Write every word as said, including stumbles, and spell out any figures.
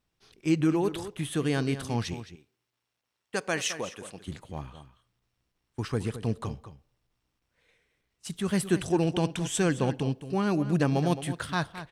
et de l'autre, tu serais un étranger. Tu n'as pas le choix, te font-ils croire. Faut choisir ton camp. Si tu restes trop longtemps tout seul dans ton coin, au bout d'un moment tu craques,